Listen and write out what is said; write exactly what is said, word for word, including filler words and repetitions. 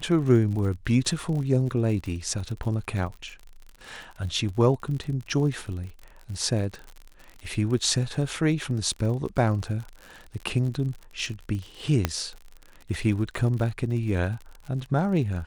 to a room where a beautiful young lady sat upon a couch, and she welcomed him joyfully and said, if he would set her free from the spell that bound her, the kingdom should be his, if he would come back in a year and marry her.